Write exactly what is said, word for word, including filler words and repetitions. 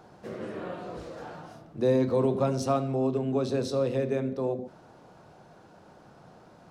내 거룩한 산 모든 곳에서 해됨도